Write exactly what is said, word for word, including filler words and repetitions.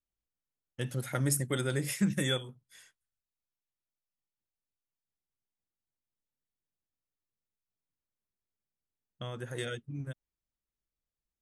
انت بتحمسني كل ده ليه كده؟ يلا. اه دي حقيقة.